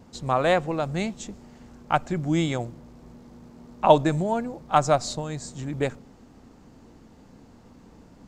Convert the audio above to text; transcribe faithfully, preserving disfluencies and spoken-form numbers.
malevolamente atribuíam ao demônio as ações de libertação.